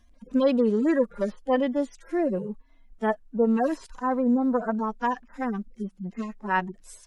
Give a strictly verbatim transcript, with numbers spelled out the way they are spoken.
It may be ludicrous, but it is true that the most I remember about that tramp is the jackrabbits.